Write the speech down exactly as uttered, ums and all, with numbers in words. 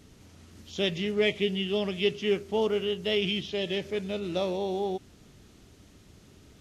Said, you reckon you're going to get your quota today? He said, if in the Lord